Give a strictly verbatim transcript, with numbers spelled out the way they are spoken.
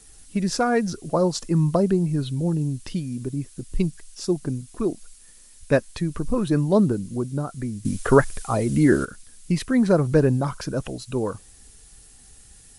He decides, whilst imbibing his morning tea beneath the pink silken quilt, that to propose in London would not be the correct idea. He springs out of bed and knocks at Ethel's door.